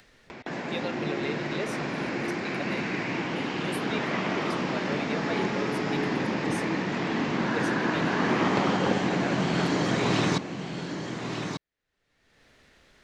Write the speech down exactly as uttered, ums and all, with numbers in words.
Entiendo, me lo leí en inglés y me explican el newspeak, que es como el nuevo idioma, y el web speak, que es lo que se, que se elimina.